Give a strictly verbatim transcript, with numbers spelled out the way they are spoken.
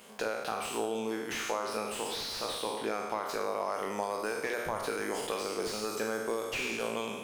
təmsil olunmuyor, üç faizdən çox səs toplayan partiyalara ayrılmalıdır. Belə partiyada yoxdur Azərbaycanda. Demək bu iki milyonun